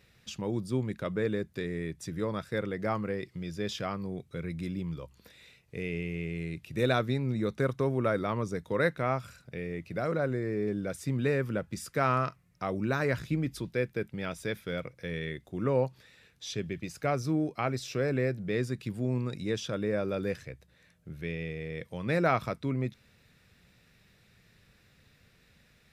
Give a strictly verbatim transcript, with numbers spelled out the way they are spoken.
משמעות זו מקבלת צביון אחר לגמרי מזה שאנו רגילים לו. כדי להבין יותר טוב אולי למה זה קורה כך, כדאי אולי לשים לב לפסקה האולי הכי מצוטטת מהספר כולו, שבפסקה זו אליס שואלת באיזה כיוון יש עליה ללכת. ועונה לה החתול